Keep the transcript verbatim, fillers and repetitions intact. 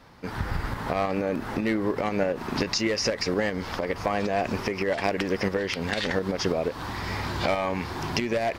on the new on the, the G S X rim, if I could find that and figure out how to do the conversion. I haven't heard much about it. Um, do that,